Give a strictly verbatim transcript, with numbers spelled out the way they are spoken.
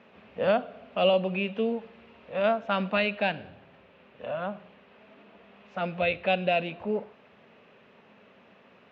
Ya, kalau begitu ya sampaikan. Ya. Sampaikan dariku